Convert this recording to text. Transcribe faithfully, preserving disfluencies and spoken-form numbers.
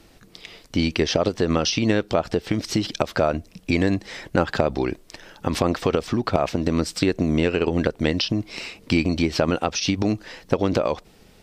Die gescharterte Maschine brachte fünfzig AfghanInnen nach Kabul. Am Frankfurter Flughafen demonstrierten mehrere hundert Menschen gegen die Sammelabschiebung, darunter auch